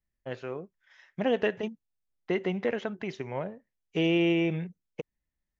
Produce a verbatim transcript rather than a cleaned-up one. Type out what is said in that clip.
Eso. Mira que te- te- te- está interesantísimo, ¿eh?